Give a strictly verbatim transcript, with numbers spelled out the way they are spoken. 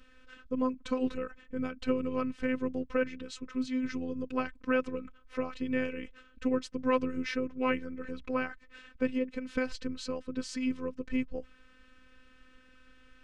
The monk told her, in that tone of unfavorable prejudice which was usual in the black brethren, frati neri, towards the brother who showed white under his black, that he had confessed himself a deceiver of the people.